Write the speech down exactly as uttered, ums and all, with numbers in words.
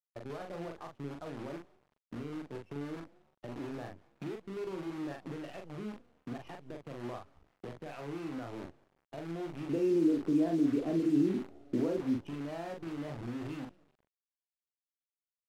وهذا هو الأصل الأول من أصول الإيمان. يثمر للعبد محبة الله وتعظيمه الموجبين للقيام بأمره واجتناب نهيه.